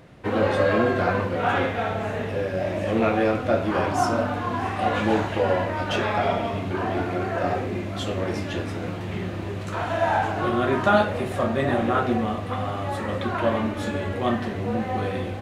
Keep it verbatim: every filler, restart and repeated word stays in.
È lontano perché è una realtà diversa, molto accettabile di quello che in realtà sono le esigenze del tempo. È una realtà che fa bene all'anima, soprattutto alla musica, in quanto comunque